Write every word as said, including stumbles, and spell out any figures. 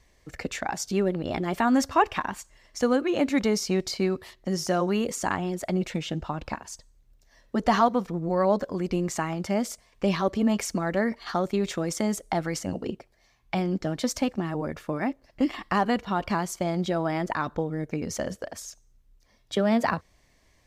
could trust, you and me. And I found this podcast. So let me introduce you to the Zoe Science and Nutrition Podcast. With the help of world-leading scientists, they help you make smarter, healthier choices every single week. And don't just take my word for it. Avid podcast fan Joanne's Apple review says this. Joanne's Apple